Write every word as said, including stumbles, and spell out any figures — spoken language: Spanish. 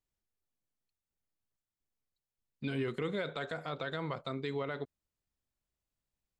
No, yo creo que ataca, atacan bastante igual a